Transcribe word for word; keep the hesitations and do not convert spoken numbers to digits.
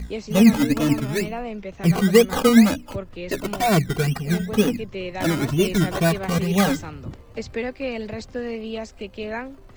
Y ha sido una muy buena manera de empezar la animación porque es como un cuento que te da ganas de saber qué va a seguir pasando. Espero que el resto de días que quedan